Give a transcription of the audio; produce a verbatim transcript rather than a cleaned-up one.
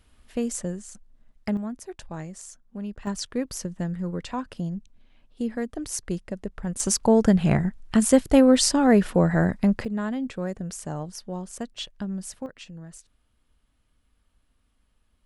faces, and once or twice, when he passed groups of them who were talking, he heard them speak of the Princess Goldenhair, as if they were sorry for her and could not enjoy themselves while such a misfortune rested.